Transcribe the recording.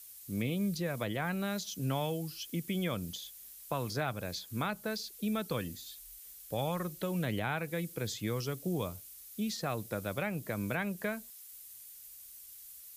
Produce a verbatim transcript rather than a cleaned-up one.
Menja avellanes, nous i pinyons, pels arbres, mates i matolls. Porta una llarga i preciosa cua i salta de branca en branca